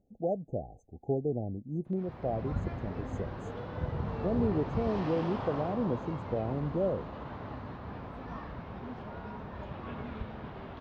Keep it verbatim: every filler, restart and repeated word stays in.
webcast recorded on the evening of Friday, September sixth. When we return, we'll meet the Ladder Mission's Brian Day.